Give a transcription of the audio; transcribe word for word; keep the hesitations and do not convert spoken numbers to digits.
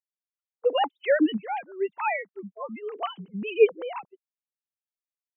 The West German driver retired from Formula One immediately after.